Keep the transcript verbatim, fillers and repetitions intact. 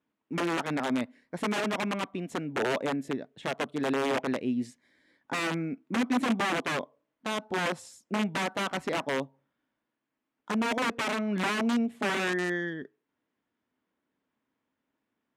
malalaki na kami. Kasi meron ako mga pinsan buo, and shoutout kila Leo, kila Ace. Um, mga pinsan buo to. Tapos, nung bata kasi ako, ano ako eh, parang longing for